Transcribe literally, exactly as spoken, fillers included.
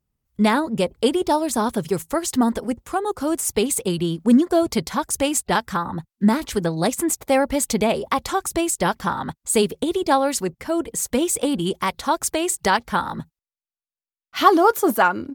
Now get eighty dollars off of your first month with promo code space eighty when you go to Talkspace dot com. Match with a licensed therapist today at Talkspace dot com. Save eighty dollars with code space eighty at Talkspace dot com. Hallo zusammen!